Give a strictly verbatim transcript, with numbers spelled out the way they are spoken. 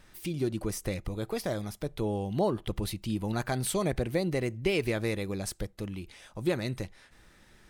figlio di quest'epoca, e questo è un aspetto molto positivo. Una canzone per vendere deve avere quell'aspetto lì. Ovviamente